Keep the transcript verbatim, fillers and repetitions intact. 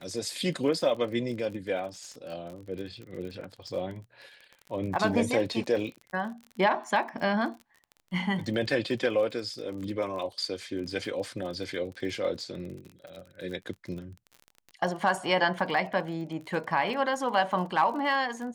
Also, es ist viel größer, aber weniger divers, äh, würde ich würde ich einfach sagen. Und die Aber wie sind Mentalität die der L ja? Ja, sag. Aha. die Mentalität der Leute ist im Libanon auch sehr viel sehr viel offener, sehr viel europäischer als in, äh, in Ägypten, ne? Also, fast eher dann vergleichbar wie die Türkei oder so, weil vom Glauben her sind